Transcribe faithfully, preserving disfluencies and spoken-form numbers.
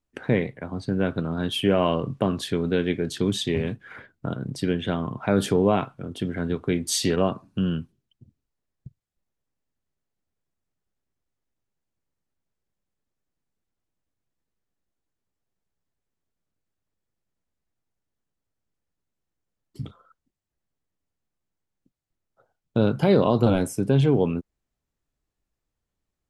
配，然后现在可能还需要棒球的这个球鞋，嗯，基本上还有球袜，然后基本上就可以齐了。嗯呃，它有奥特莱斯，但是我们